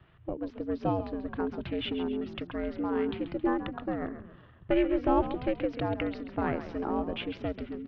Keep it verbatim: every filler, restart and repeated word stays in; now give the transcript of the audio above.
What was the result of the consultation on Mister Gray's mind he did not declare, but he resolved to take his daughter's advice in all that she said to him